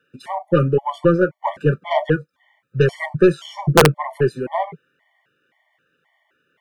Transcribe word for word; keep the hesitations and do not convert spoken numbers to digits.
cuando vos vas a cualquier playa, ves gente súper profesional,